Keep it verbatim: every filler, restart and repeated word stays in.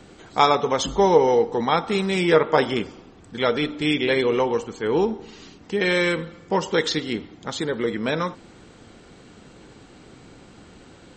Αλλά το βασικό κομμάτι είναι η αρπαγή. Δηλαδή τι λέει ο Λόγος του Θεού και πώς το εξηγεί. Ας είναι ευλογημένο.